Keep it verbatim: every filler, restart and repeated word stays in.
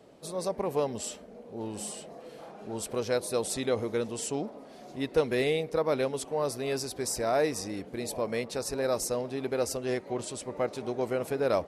Nós aprovamos os, os projetos de auxílio ao Rio Grande do Sul e também trabalhamos com as linhas especiais e principalmente a aceleração de liberação de recursos por parte do governo federal.